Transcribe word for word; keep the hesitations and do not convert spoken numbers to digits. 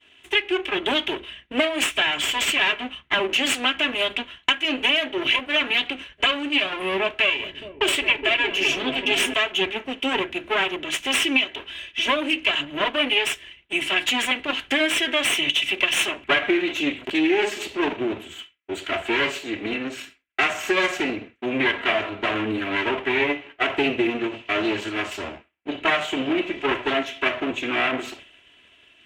Mostra que o produto não está associado ao desmatamento, atendendo o regulamento da União Europeia. O secretário adjunto de Estado de Agricultura, Pecuária e Abastecimento, João Ricardo Albanês, enfatiza a importância da certificação. Vai permitir que esses produtos, os cafés de Minas, acessem o mercado da União Europeia, atendendo à legislação. Um passo muito importante para continuarmos